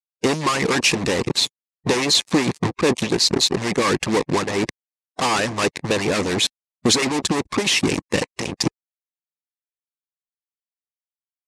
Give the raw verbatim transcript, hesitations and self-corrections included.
In my urchin days, days free from prejudices in regard to what one ate, I, like many others, was able to appreciate that dainty.